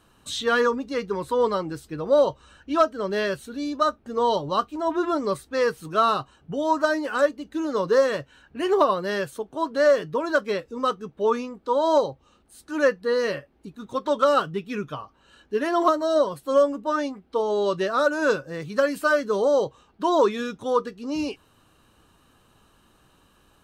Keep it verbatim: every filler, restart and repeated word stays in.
試合を見ていてもそうなんですけども、岩手のね、スリーバックの脇の部分のスペースが膨大に空いてくるので、レノファはね、そこでどれだけうまくポイントを作れていくことができるか。で、レノファのストロングポイントである、えー、左サイドをどう有効的に